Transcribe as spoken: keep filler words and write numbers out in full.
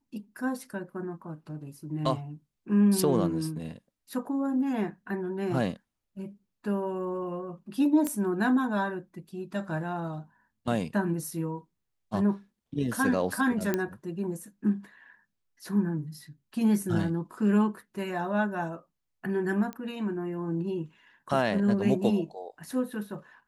一回しか行かなかったですあ、ね。うそうなんですん。ね。そこはね、あのね、はい。えっと、ギネスの生があるって聞いたからはい。行ったんですよ。ああ、の、ギネスが缶、お好き缶じゃなんですね。なくてギネス。うん、そうなんですよ。ギネスのはい。あの黒くて泡が、あの生クリームのようにコッはい。プのなんか、もこも上に、こ。あそうそうそう、